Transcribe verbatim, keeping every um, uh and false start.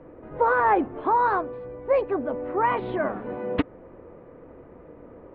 Five pumps! Think of the pressure!